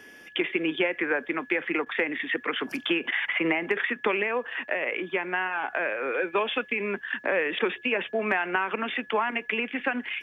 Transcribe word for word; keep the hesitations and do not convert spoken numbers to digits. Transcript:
και στην ηγέτιδα την οποία φιλοξένησε σε προσωπική συνέντευξη. Το λέω ε, για να ε, δώσω την ε, σωστή, ας πούμε, ανάγνωση του αν εκλήθησαν